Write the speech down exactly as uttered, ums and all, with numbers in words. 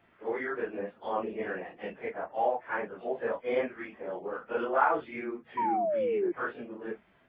grow your business on the internet and pick up all kinds of wholesale and retail work. But it allows you to be the person who lives